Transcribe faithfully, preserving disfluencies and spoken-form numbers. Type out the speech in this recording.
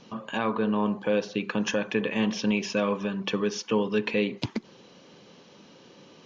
Algernon Percy contracted Anthony Salvin to restore the keep.